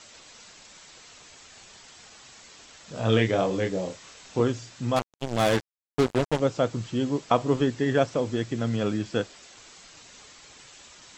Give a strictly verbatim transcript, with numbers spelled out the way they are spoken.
Ah, legal, legal. Pois, Marcos, foi bom conversar contigo. Aproveitei e já salvei aqui na minha lista